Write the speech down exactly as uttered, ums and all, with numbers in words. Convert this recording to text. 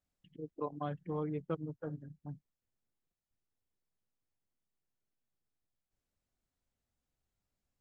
जो Croma store ये सब में कर देता हूँ।